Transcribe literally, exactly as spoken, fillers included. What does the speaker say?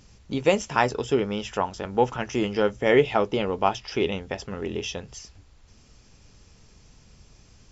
defence ties also remain strong and both countries enjoy very healthy and robust trade and investment relations